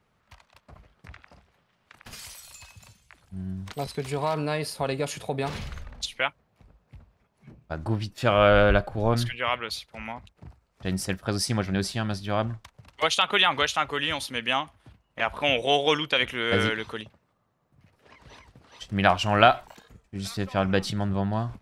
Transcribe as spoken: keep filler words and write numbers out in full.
Hmm. Masque durable, nice. Oh les gars, je suis trop bien. Super. Bah, go vite faire euh, la couronne. Masque durable aussi pour moi. J'ai une self-presse aussi, moi j'en ai aussi un masque durable. Go acheter un colis, hein. Go acheter un colis, on se met bien. Et après on re-reloot avec le, le colis. J'ai mis l'argent là. Je vais juste faire le bâtiment devant moi.